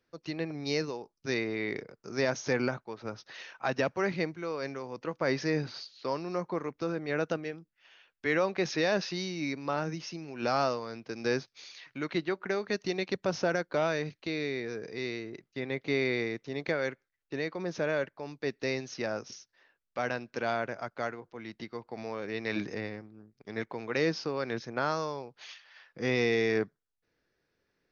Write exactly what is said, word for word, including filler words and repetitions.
no tienen miedo de, de hacer las cosas. Allá, por ejemplo, en los otros países son unos corruptos de mierda también, pero aunque sea así, más disimulado, ¿entendés? Lo que yo creo que tiene que pasar acá es que eh, tiene que, tiene que haber, tiene que comenzar a haber competencias para entrar a cargos políticos como en el, em, en el Congreso, en el Senado. eh,